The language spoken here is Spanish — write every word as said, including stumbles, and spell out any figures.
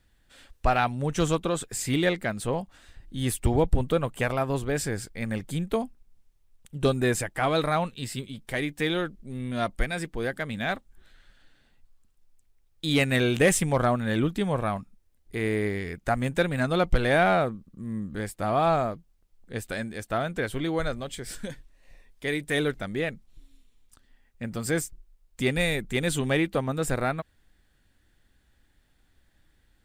Para muchos otros sí le alcanzó y estuvo a punto de noquearla dos veces. En el quinto, donde se acaba el round y, y Katie Taylor apenas si podía caminar. Y en el décimo round, en el último round, eh, también terminando la pelea, estaba, estaba entre azul y buenas noches. Katie Taylor también. Entonces, tiene, tiene su mérito Amanda Serrano.